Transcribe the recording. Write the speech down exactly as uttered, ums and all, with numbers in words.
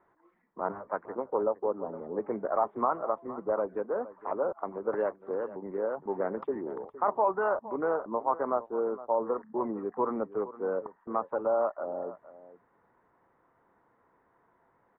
Mana taklifim qo'llab-quvvatlangan, lekin rasman rasmiy darajada hali qandaydir reaksiya bunga bo'lganicha yo'q. Har holda buni muhokamasiz qoldirib bo'lmaydi, ko'rinib turibdi. Masala